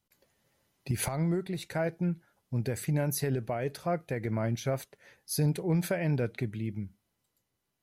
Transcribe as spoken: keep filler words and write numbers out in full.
Die Fangmöglichkeiten und der finanzielle Beitrag der Gemeinschaft sind unverändert geblieben.